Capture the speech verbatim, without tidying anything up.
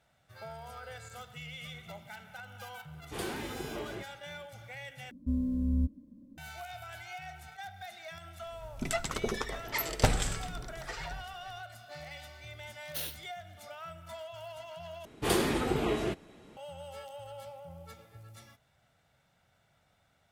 Por eso digo cantando la historia de un género. Fue valiente peleando y ya no pudo apreciar en Jiménez y en Durango.